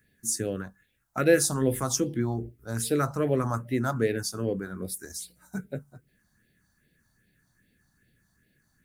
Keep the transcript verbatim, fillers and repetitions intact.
Adesso non lo faccio più, eh, se la trovo la mattina bene, se no va bene lo stesso.